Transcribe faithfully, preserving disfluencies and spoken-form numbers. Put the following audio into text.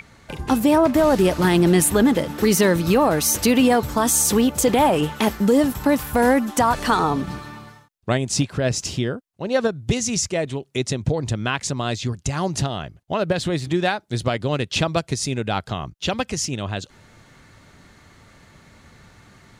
Availability at Langham is limited. Reserve your Studio Plus suite today at live preferred dot com. Ryan Seacrest here. When you have a busy schedule, it's important to maximize your downtime. One of the best ways to do that is by going to Chumba Casino dot com. Chumba Casino has